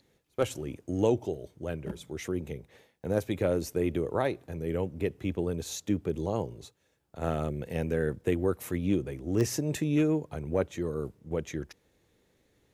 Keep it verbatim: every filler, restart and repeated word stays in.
especially local lenders, were shrinking. And that's because they do it right and they don't get people into stupid loans. Um, and they're, they work for you. They listen to you on what you're, what you're